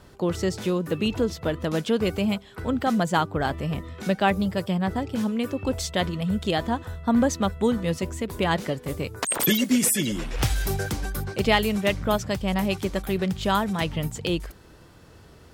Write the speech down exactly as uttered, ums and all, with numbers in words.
Courses जो the Beatles पर तवज्जो देते हैं उनका मजाक उड़ाते हैं। मैकार्टनी का कहना था कि हमने तो कुछ स्टडी नहीं किया था, हम बस मकबूल म्यूजिक से प्यार करते थे। बीबीसी इटालियन रेड क्रॉस का कहना है कि तकरीबन चार माइग्रेंट्स एक